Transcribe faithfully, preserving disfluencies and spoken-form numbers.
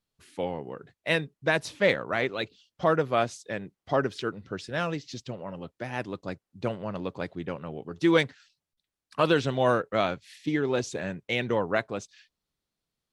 forward. And that's fair, right? Like part of us and part of certain personalities just don't want to look bad, look like, don't want to look like we don't know what we're doing. Others are more uh, fearless and, and or reckless.